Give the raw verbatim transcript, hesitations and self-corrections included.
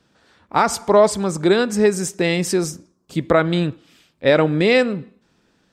As próximas grandes resistências, que para mim eram menos,